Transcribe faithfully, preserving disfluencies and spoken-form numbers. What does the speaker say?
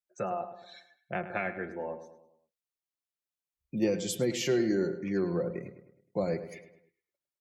uh, that Packers lost. Yeah, just make sure you're you're ready. Like,